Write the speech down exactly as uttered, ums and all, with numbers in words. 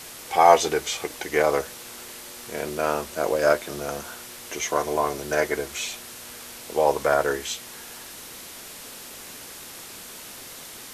positives hooked together, and uh, that way I can uh, just run along the negatives of all the batteries.